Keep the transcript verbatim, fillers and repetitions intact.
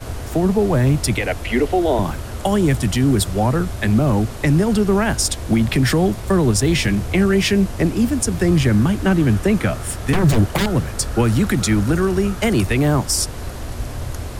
Affordable way to get a beautiful lawn. All you have to do is water and mow, and they'll do the rest. Weed control, fertilization, aeration, and even some things you might not even think of. They'll do all of it, while you could do literally anything else.